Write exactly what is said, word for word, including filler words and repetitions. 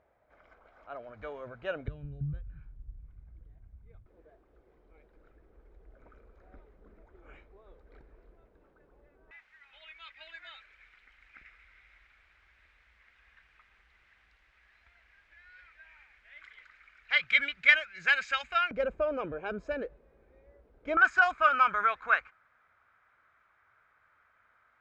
I don't want to go over, get him going a little bit. Yeah, pull back. All right. Hold him up, hold him up. Hey, give me, get it, is that a cell phone? Get a phone number, have him send it. Give him a cell phone number real quick.